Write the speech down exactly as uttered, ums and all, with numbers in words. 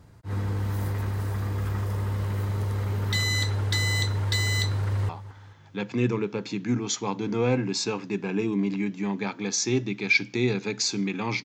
L'apnée dans le papier bulle au soir de Noël, le surf des balais au milieu du hangar glacé, décacheté avec ce mélange